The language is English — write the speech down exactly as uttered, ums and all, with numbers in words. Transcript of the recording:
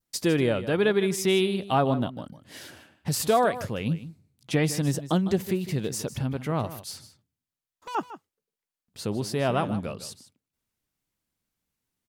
Studio. W W D C, I won that one. Historically, Jason is undefeated at September drafts. Huh. So we'll see how that one goes.